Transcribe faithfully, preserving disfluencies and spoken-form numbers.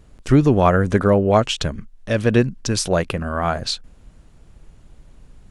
Through the water, the girl watched him, evident dislike in her eyes.